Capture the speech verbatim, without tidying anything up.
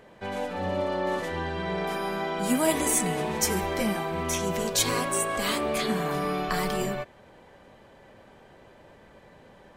You are listening to film t v chats dot com audio.